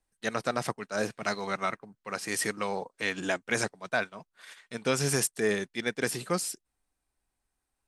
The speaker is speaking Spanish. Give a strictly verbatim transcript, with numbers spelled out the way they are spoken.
ya no están las facultades para gobernar, como por así decirlo, eh, la empresa como tal, ¿no? Entonces, este, tiene tres hijos